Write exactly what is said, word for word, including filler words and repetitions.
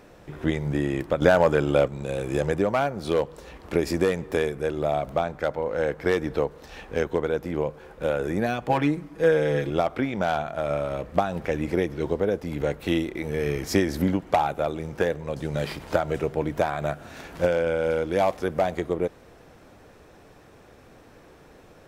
Quindi parliamo del, eh, di Amedeo Manzo, presidente della Banca eh, Credito eh, Cooperativo eh, di Napoli, eh, la prima eh, banca di credito cooperativa che eh, si è sviluppata all'interno di una città metropolitana. Eh, le altre banche cooperative